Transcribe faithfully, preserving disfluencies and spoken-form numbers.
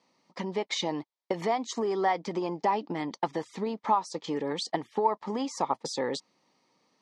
Conviction eventually led to the indictment of the three prosecutors and four police officers